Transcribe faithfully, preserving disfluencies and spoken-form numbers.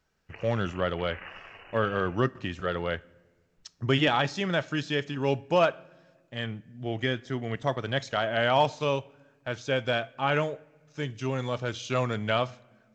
corners right away, or, or rookies right away. But yeah, I see him in that free safety role. But, and we'll get to it when we talk about the next guy, I also have said that I don't think Julian Love has shown enough